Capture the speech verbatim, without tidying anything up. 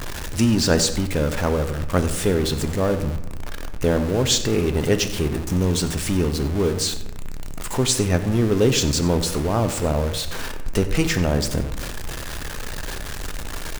These I speak of, however, are the fairies of the garden. They are more staid and educated than those of the fields and woods. Of course they have near relations amongst the wildflowers, but they patronize them.